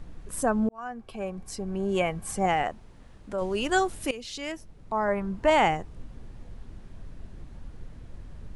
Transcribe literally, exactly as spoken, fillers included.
Someone came to me and said, "The little fishes are in bed."